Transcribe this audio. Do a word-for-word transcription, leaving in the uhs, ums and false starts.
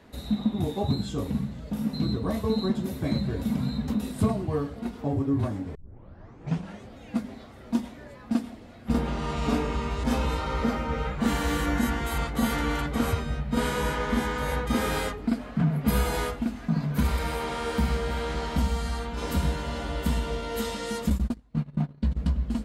We'll open the show with the Rainbow Regiment Fanfare, Somewhere Over the Rainbow.